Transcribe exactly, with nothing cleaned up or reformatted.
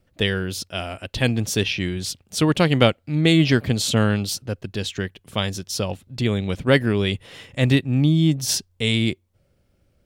There's uh, attendance issues. So we're talking about major concerns that the district finds itself dealing with regularly, and it needs a